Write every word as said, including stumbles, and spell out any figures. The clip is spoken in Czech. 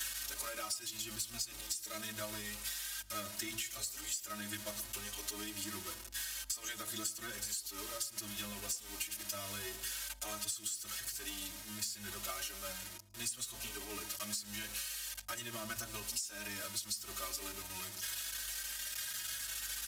Takhle dá se říct, že bychom z jedné strany dali uh, tyč a z druhé strany vypad úplně hotový výrobek. Samozřejmě takovéhle stroje existují, já jsem to viděl na vlastní oči v Itálii, ale to jsou stroje, které my si nedokážeme, nejsme schopni dovolit a myslím, že ani nemáme tak velký série, aby jsme si to dokázali dovolit.